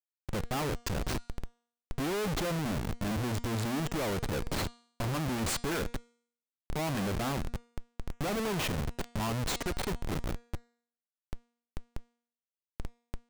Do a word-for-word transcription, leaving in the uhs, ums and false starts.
The ballot test. The old gentleman and his diseased relatives, a hungry spirit, forming a ballot. Revelation on strips of paper.